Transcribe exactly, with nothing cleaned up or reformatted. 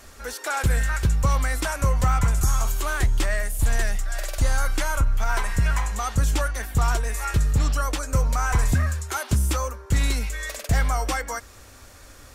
Bitch cousin, Bowman's not no Robbins. I'm flying gas in, yeah, I got a pilot. My bitch working flawless, new drop with no mileage. I just sold a P, and my white boy.